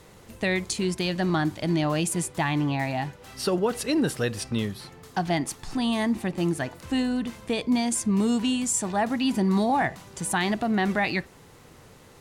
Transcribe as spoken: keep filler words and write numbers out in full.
third Tuesday of the month in the Oasis dining area. So what's in this latest news? Events planned for things like food, fitness, movies, celebrities, and more. To sign up a member at your